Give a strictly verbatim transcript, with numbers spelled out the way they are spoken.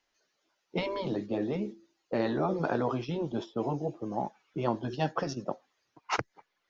Émile Gallé est l'homme à l'origine de ce regroupement et en devient président.